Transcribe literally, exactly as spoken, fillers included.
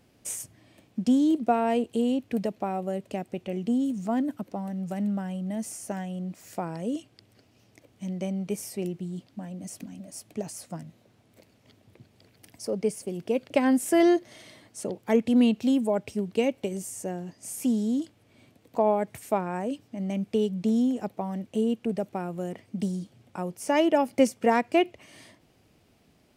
d by a to the power capital D one upon one minus sine phi, and then this will be minus minus plus one. So this will get cancelled. So ultimately what you get is uh, C cot phi, and then take d upon a to the power D outside of this bracket.